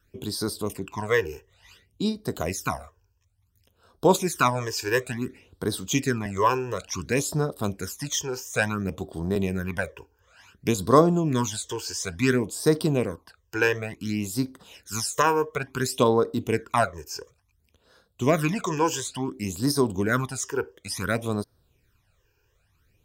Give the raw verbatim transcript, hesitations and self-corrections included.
присъства в Откровение. И така и става. После ставаме свидетели през очите на Йоан на чудесна, фантастична сцена на поклонение на небето. Безбройно множество се събира от всеки народ, племе и език, застава пред престола и пред Агнеца. Това велико множество излиза от голямата скръб и се радва на